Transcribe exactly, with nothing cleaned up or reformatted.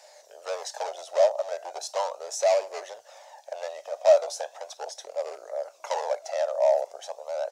various colors as well. I'm going to do the stone, the Sally version, and then you can apply those same principles to another uh, color like tan or olive or something like that.